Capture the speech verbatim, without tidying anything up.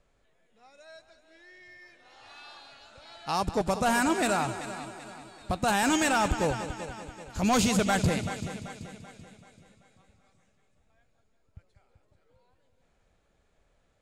आपको पता है ना मेरा, पता है ना मेरा आपको, खामोशी से बैठे।